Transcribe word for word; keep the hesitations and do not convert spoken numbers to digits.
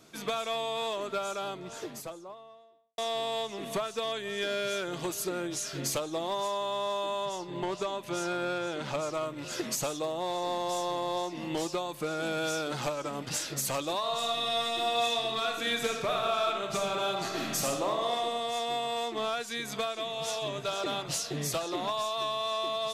برادرم سلام فدای حسین، سلام مدافع حرم، سلام مدافع حرم، سلام عزیز پرپرم، سلام عزیز برادرم، سلام